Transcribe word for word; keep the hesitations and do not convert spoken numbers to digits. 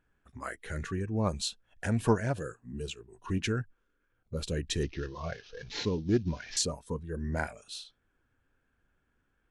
my country at once, and forever, miserable creature, lest I take your life and so rid myself of your malice.